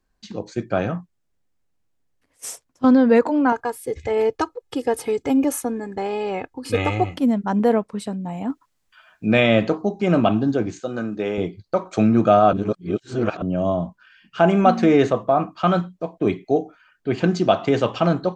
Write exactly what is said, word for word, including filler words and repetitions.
없을까요? 저는 외국 나갔을 때 떡볶이가 제일 땡겼었는데, 혹시 네. 떡볶이는 만들어 보셨나요? 네, 떡볶이는 만든 적 있었는데 떡 종류가 여러 개수를 하며 음, 한인마트에서 파, 파는 떡도 있고 또 현지 마트에서 파는 떡